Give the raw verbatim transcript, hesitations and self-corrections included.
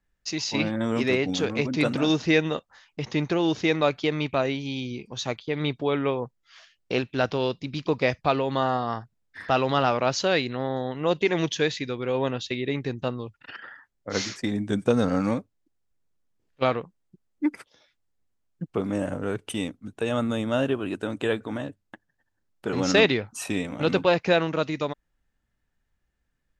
Sí, sí. Bueno, Y de pero como hecho no me estoy cuentas nada. introduciendo, estoy introduciendo aquí en mi país, o sea, aquí en mi pueblo, el plato típico que es paloma, paloma a la brasa y no, no tiene mucho éxito, pero bueno, seguiré intentando. Habrá que seguir intentándolo, ¿no? Claro. Pues mira, bro, es que me está llamando mi madre porque tengo que ir a comer. Pero ¿En bueno, no- serio? sí, ¿No te man, puedes quedar un ratito más?